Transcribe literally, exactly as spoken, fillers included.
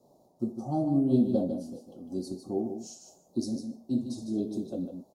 The primary benefit of this approach is an integrated and